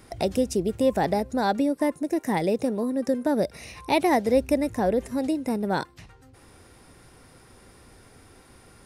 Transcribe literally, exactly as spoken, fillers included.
ඇගේ ජීවිතයේ වඩාත්ම අභියෝගාත්මක කාලයට මුහුණ දුන් බව ඇයට ආදරය කරන කවුරුත් හොඳින් දන්නවා.